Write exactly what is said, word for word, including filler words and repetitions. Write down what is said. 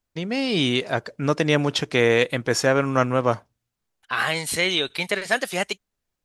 Anime y ac- no tenía mucho que empecé a ver una nueva. Ah, en serio, qué interesante. Fíjate